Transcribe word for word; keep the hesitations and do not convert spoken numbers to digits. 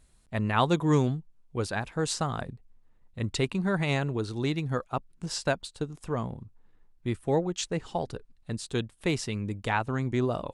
And now the groom was at her side, and taking her hand was leading her up the steps to the throne, before which they halted and stood facing the gathering below.